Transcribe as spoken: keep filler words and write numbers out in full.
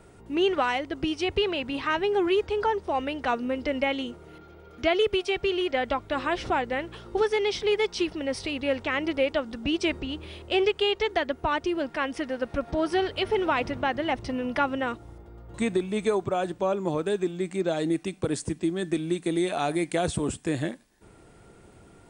Meanwhile, the B J P may be having a rethink on forming government in Delhi. Delhi B J P leader Doctor Harshvardhan, who was initially the chief ministerial candidate of the B J P, indicated that the party will consider the proposal if invited by the Lieutenant Governor. कि दिल्ली के उपराज्यपाल महोदय दिल्ली की राजनीतिक परिस्थिति में दिल्ली के लिए आगे क्या सोचते हैं